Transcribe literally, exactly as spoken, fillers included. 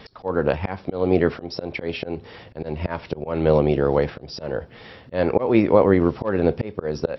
quarter to half millimeter from centration, and then half to one millimeter away from center. And what we what we reported in the paper is that